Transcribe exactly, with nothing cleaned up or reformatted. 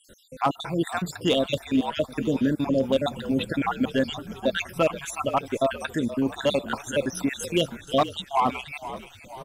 أعطاه خمس قيادات معتقدة من منظمات المجتمع المدني وأكثر إصلاحات في أربعة من أحزاب الأحزاب السياسية والمعارضة.